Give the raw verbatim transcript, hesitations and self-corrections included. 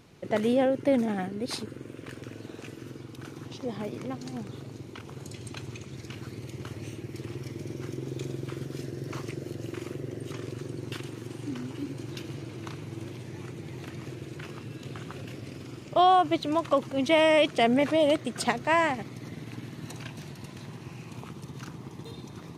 tali haru tena dishi sudah hari nak oh bây giờ một cục chơi chả mấy bé để tịt chả cả